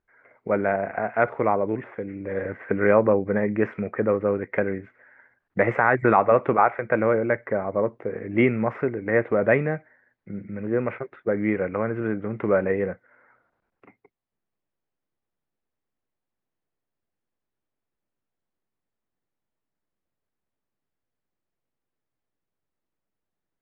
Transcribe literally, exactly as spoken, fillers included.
ولا أ- ادخل على طول في ال- في الرياضه وبناء الجسم وكده وازود الكالوريز، بحيث اعزز العضلات تبقى عارف انت اللي هو يقول لك عضلات لين ماسل اللي هي تبقى باينه من غير ما الشنطه تبقى كبيره، اللي هو نسبه الدهون تبقى قليله.